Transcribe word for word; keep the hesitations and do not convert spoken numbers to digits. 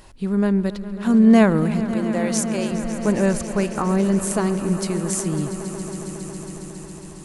He remembered how narrow had been their escape when Earthquake Island sank into the sea.